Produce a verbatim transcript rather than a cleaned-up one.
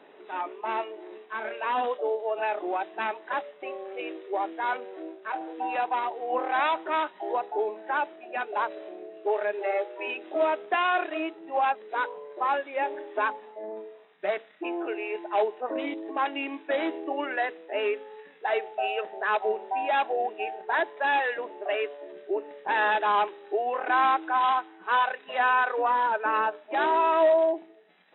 Tamang arlaw doon na ruwatam kasing sitwatan at siya maura ka suatong sapiyanak turnepi kuatari tuasak palyaksak bet iklis autorit manimpe tuletes live hier sabun siabu in batalustret utadam uraka harya ruanas yao